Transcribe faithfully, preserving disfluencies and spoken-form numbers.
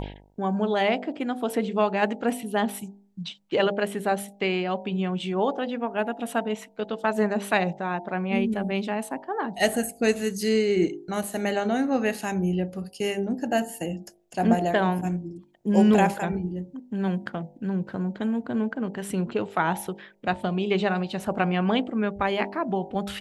uma moleca que não fosse advogada e precisasse, de- ela precisasse ter a opinião de outra advogada para saber se o que eu estou fazendo é certo. Ah, para mim aí Uhum. também já é sacanagem. Essas coisas de, nossa, é melhor não envolver família, porque nunca dá certo trabalhar com Então, família ou pra nunca, família. nunca, nunca, nunca, nunca, nunca, nunca. Assim, o que eu faço para a família geralmente é só para minha mãe, para o meu pai e acabou, ponto